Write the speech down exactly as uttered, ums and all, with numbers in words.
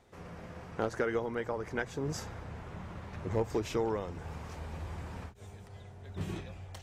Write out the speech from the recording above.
Now I just got to go home and make all the connections, and hopefully she'll run.